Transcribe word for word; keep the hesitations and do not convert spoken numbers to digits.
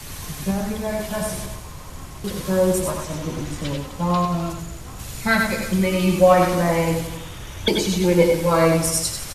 Very, very pleasant. It goes like something into a bar. Perfect for me, wide leg, pitches you in at the waist.